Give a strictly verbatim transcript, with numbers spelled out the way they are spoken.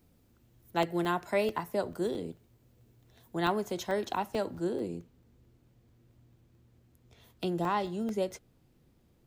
Like when I prayed, I felt good. When I went to church, I felt good. And God used that to